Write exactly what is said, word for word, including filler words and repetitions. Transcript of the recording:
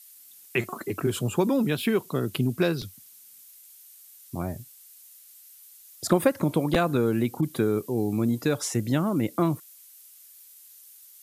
Et, et que le son soit bon, bien sûr, que, qu'il nous plaise. Ouais. Parce qu'en fait, quand on regarde l'écoute au moniteur, c'est bien, mais un,